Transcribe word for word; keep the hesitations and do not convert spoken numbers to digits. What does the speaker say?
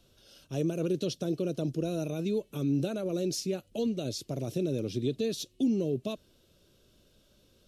Aimar Bretos tanca una temporada de ràdio amb Dana València, Ondes per la cena de los idiotes, un nou pub